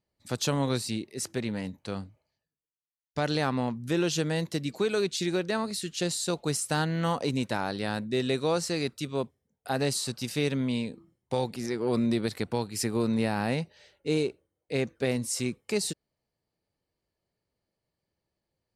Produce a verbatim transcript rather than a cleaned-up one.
Facciamo così, esperimento. Parliamo velocemente di quello che ci ricordiamo che è successo quest'anno in Italia, delle cose che tipo adesso ti fermi pochi secondi, perché pochi secondi hai, e, e pensi che succede.